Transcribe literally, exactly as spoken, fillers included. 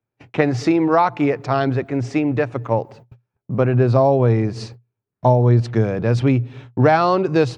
can seem rocky at times. It can seem difficult, but it is always, always good. As we round this